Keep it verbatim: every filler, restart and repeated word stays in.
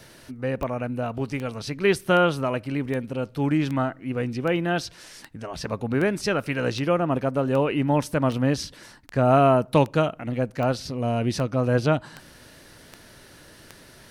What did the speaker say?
Bé, parlarem de botigues de ciclistes, de l'equilibri entre turisme i veïns i veïnes, i de la seva convivència, de Fira de Girona, Mercat del Lleó i molts temes més que toca, en aquest cas, la vicealcaldessa